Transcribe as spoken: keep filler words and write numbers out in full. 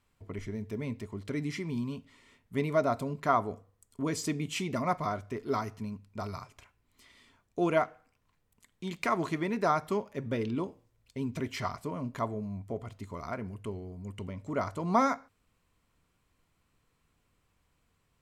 precedentemente col tredici mini, veniva dato un cavo U S B C da una parte, Lightning dall'altra. Ora, il cavo che viene dato è bello, è intrecciato, è un cavo un po' particolare, molto, molto ben curato, ma